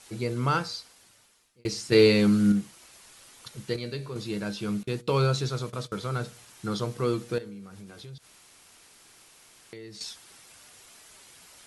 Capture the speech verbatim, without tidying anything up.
alguien más, este, teniendo en consideración que todas esas otras personas no son producto de mi imaginación. Es